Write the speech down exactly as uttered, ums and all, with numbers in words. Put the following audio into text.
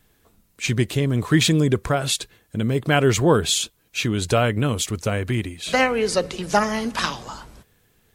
She became increasingly depressed, and to make matters worse, she was diagnosed with diabetes. There is a divine power